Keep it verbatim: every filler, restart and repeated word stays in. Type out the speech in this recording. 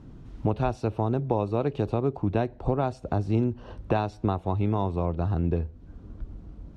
متاسفانه بازار کتاب کودک پر است از این دست مفاهیم آزاردهنده.